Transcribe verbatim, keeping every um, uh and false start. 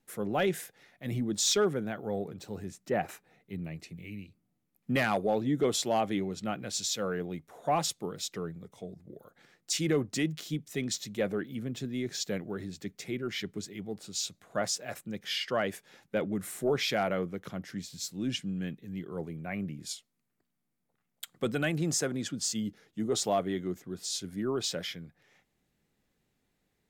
for life, and he would serve in that role until his death in nineteen eighty. Now, while Yugoslavia was not necessarily prosperous during the Cold War, Tito did keep things together even to the extent where his dictatorship was able to suppress ethnic strife that would foreshadow the country's disillusionment in the early nineties. But the nineteen seventies would see Yugoslavia go through a severe recession